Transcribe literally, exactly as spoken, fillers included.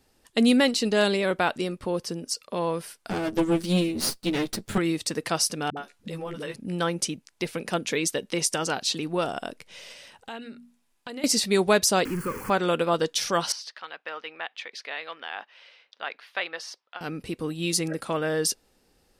And you mentioned earlier about the importance of uh, the reviews, you know, to prove to the customer in one of those ninety different countries that this does actually work. Um, I noticed from your website you've got quite a lot of other trust kind of building metrics going on there, like famous um, people using the collars.